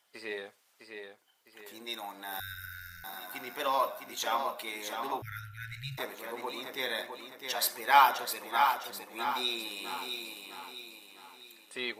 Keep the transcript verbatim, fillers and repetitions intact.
Sì, sì, sì, sì, sì. Quindi non... Quindi però ti diciamo che diciamo, dopo l'Inter, perché dopo l'Inter ci ha sperato, ci ha sperato, quindi... Sì,